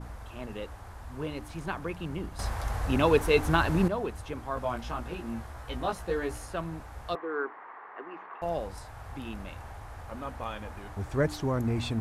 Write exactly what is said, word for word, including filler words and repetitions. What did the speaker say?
candidate when it's he's not breaking news. You know, it's it's not. We know it's Jim Harbaugh and Sean Payton, unless there is some other, at least calls being made. I'm not buying it, dude. With threats to our nation